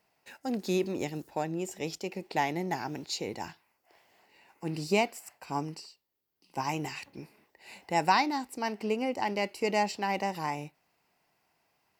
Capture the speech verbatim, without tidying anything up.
und geben ihren Ponys richtige kleine Namensschilder. Und jetzt kommt Weihnachten. Der Weihnachtsmann klingelt an der Tür der Schneiderei.